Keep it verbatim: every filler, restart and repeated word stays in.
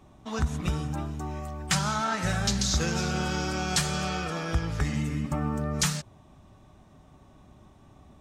With me, I am serving.